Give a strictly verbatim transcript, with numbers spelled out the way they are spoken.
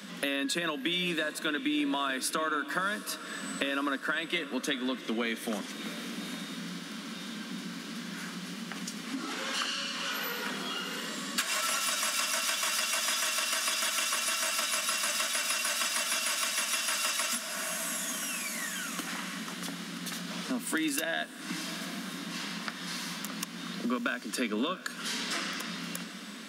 And channel B, that's going to be my starter current. And I'm going to crank it. We'll take a look at the waveform. I'll freeze that. We'll go back and take a look.